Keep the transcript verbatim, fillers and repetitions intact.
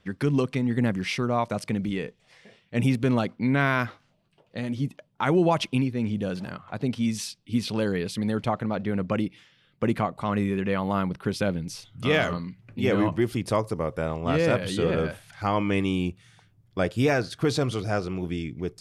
you're good looking, you're going to have your shirt off, that's going to be it. And he's been like, nah. And he, I will watch anything he does now. I think he's he's hilarious. I mean, they were talking about doing a buddy buddy cop comedy the other day online with Chris Evans. Yeah, um, yeah, know. we briefly talked about that on last yeah, episode yeah. of how many, like he has, Chris Hemsworth has a movie with